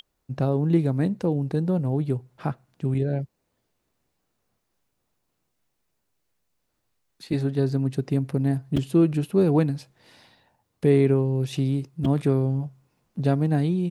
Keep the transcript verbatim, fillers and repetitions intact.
Dado un ligamento o un tendón, no, yo, ja, yo hubiera, sí, eso ya es de mucho tiempo, nea. Yo estuve, yo estuve de buenas, pero sí, no, yo, llamen ahí,